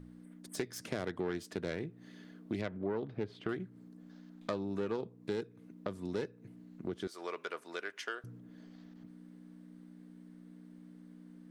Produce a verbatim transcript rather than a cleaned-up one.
six categories today. We have world history, a little bit of lit, which is a little bit of literature,